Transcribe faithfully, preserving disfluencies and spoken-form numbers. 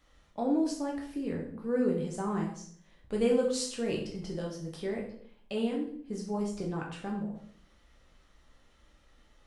Almost like fear grew in his eyes, but they looked straight into those of the curate, and his voice did not tremble.